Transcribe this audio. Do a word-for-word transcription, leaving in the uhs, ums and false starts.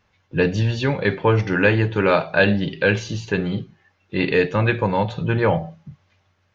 La division est proche de l'ayatollah Ali al-Sistani et est indépendante de l'Iran.